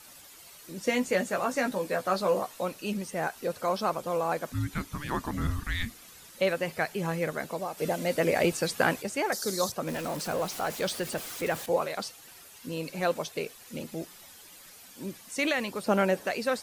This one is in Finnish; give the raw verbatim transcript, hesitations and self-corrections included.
sen sijaan siellä asiantuntijatasolla on ihmisiä, jotka osaavat olla aika pyytettäviä, aika nöyriä. Eivät ehkä ihan hirveän kovaa pidä meteliä itsestään. Ja siellä kyllä johtaminen on sellaista, että jos et sä pidä puolias, niin helposti, niin kuin, silleen niin kuin sanon, että isoissa